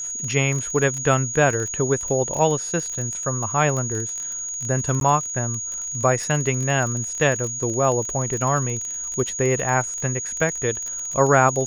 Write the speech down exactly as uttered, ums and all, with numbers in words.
James would have done better to withhold all assistance from the Highlanders than to mock them by sending them, instead of the well-appointed army which they had asked and expected, a rabble